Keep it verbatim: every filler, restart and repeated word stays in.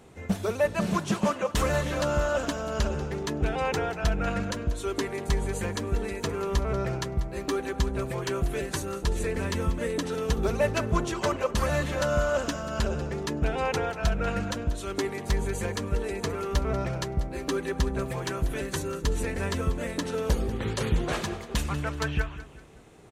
Don't let them put you under pressure. Nah, nah, nah, nah. So many things they circulate, oh. They go, they put them for your face, oh. Say that you're made, oh. Don't let them put you under pressure. Nah, nah, nah, nah. So many things they circulate, oh. They go, they put them for your face, oh. Say that you're made, oh. Under pressure.